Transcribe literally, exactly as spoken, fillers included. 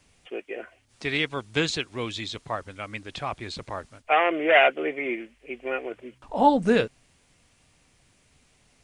with you. Did he ever visit Rosie's apartment? I mean, the Tapia's apartment. Um, yeah, I believe he he went with him. All this